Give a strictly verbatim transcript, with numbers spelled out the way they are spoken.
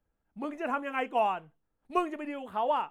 มึงจะทำยังไงก่อนมึงจะไปดีลเขาอ่ะ